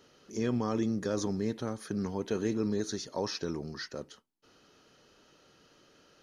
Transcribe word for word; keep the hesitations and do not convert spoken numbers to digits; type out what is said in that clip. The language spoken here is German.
Im ehemaligen Gasometer finden heute regelmäßig Ausstellungen statt.